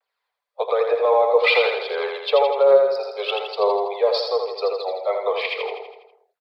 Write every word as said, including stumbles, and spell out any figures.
Odnajdywała go wszędzie i ciągle ze zwierzęcą, jasno widzącą pewnością.